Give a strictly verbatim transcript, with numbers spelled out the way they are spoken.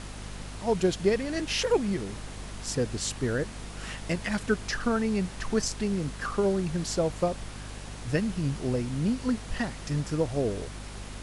"I'll just get in and show you," said the spirit, and after turning and twisting and curling himself up, then he lay neatly packed into the hole.